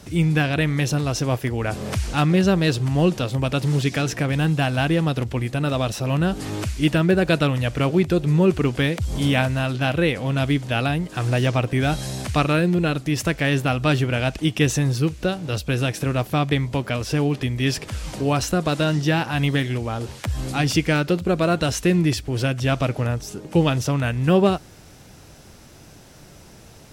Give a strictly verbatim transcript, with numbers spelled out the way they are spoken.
indagarem més en la seva figura. A més a més, moltes novetats musicals que venen de l'àrea metropolitana de Barcelona i també de Catalunya, però avui tot molt proper, i en el darrer Ona V I P de l'any, amb Laia Partida, parlarem d'un artista que és del Baix Llobregat i que, sens dubte, després d'extreure fa ben poc el seu últim disc, ho està patant ja a nivell global. Així que, tot preparat, estem disposats ja per començar una nova